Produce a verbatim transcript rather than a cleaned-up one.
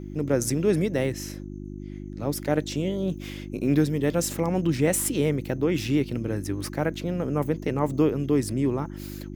no Brasil em dois mil e dez. Lá os caras tinham... Em dois mil e dez nós falavam do G S M, que é dois G aqui no Brasil. Os caras tinham noventa e nove, no dois mil lá.